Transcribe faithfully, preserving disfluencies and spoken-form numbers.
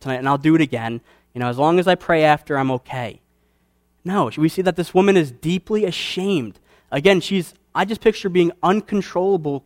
tonight, and I'll do it again. You know, as long as I pray after, I'm okay. No, we see that this woman is deeply ashamed. Again, she's, I just picture being uncontrollable